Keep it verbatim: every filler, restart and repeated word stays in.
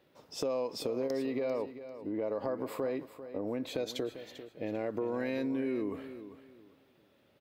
So, so there you go. We got our Harbor Freight, our Winchester, and our brand new